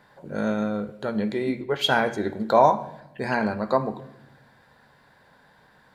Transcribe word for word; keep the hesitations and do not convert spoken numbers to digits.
uh, trong những cái website thì cũng có. Thứ hai là nó có một